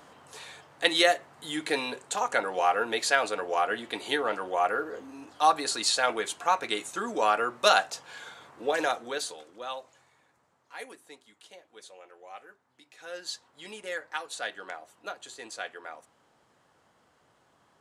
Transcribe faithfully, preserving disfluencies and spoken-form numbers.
And yet, you can talk underwater and make sounds underwater. You can hear underwater. Obviously, sound waves propagate through water, but why not whistle? Well, I would think you can't whistle underwater because you need air outside your mouth, not just inside your mouth.